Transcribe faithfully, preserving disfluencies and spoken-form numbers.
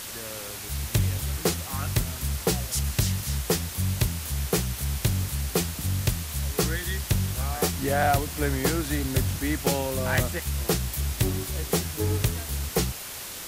the, the is on. Are you ready? Uh, yeah, we play music, meet people. Uh, I think.